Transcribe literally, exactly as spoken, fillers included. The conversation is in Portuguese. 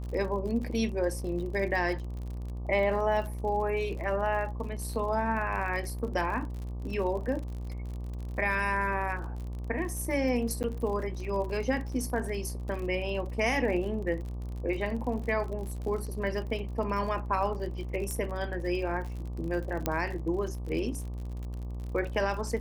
evoluiu incrível, assim, de verdade. Ela foi, ela começou a estudar yoga para para ser instrutora de yoga. Eu já quis fazer isso também, eu quero ainda. Eu já encontrei alguns cursos, mas eu tenho que tomar uma pausa de três semanas aí, eu acho, do meu trabalho, duas, três, porque lá você